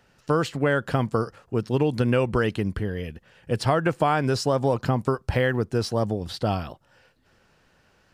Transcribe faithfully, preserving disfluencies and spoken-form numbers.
First wear comfort with little to no break-in period. It's hard to find this level of comfort paired with this level of style.